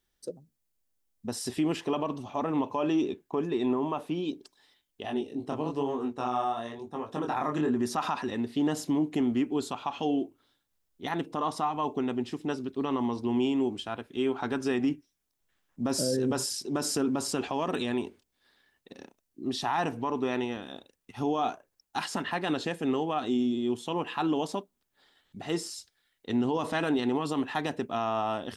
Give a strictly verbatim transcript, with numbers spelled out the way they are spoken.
بصراحة. بس في مشكله برضو في حوار المقالي الكلي، ان هما في، يعني انت برضو انت يعني انت معتمد على الراجل اللي بيصحح، لان في ناس ممكن بيبقوا يصححوا يعني بطريقه صعبه، وكنا بنشوف ناس بتقول انا مظلومين ومش عارف ايه وحاجات زي دي. بس ايوه. بس بس بس الحوار يعني مش عارف برضو يعني. هو احسن حاجه انا شايف ان هو يوصلوا لحل وسط، بحيث ان هو فعلا يعني معظم الحاجه تبقى